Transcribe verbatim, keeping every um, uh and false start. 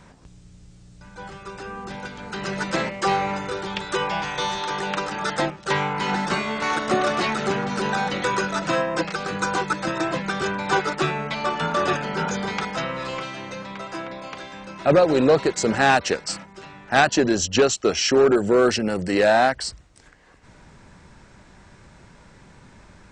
How about we look at some hatchets? Hatchet is just the shorter version of the axe.